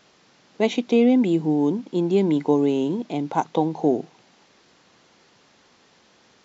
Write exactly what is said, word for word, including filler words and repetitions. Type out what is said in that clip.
Vegetarian Bee Hoon Indian Mee Goreng and Pak Thong Ko